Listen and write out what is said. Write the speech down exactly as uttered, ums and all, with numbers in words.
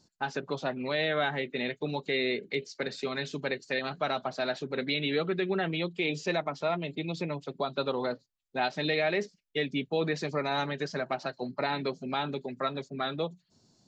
hacer cosas nuevas y tener como que expresiones súper extremas para pasarla súper bien. Y veo que tengo un amigo que él se la pasaba metiéndose en no sé cuántas drogas. Las hacen legales y el tipo desenfrenadamente se la pasa comprando, fumando, comprando, fumando.